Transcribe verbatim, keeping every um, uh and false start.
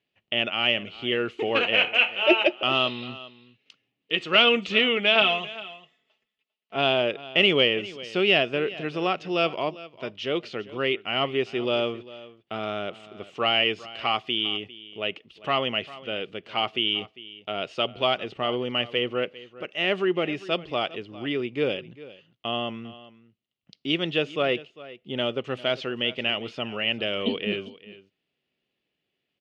and I am here for it. um, it's round two now. Uh, anyways, so yeah, there, there's a lot to love. All the jokes are great. I obviously love uh, the fries, coffee. Like it's probably my the the coffee uh, subplot is probably my favorite. But everybody's subplot is really good. Um, even just like you know the professor making out with some rando is